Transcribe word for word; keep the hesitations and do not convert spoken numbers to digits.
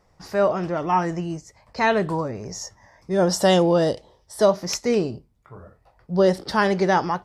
fell under a lot of these categories. You know what I'm saying? With self-esteem. Correct. With trying to get out my